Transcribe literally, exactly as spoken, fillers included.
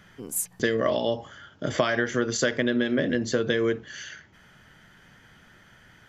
They were all fighters for the Second Amendment, and so they would